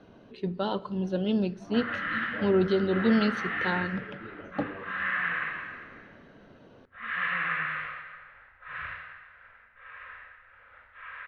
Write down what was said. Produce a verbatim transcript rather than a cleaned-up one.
Cuba akomeza muri Mexique mu rugendo rw'iminsi itanu.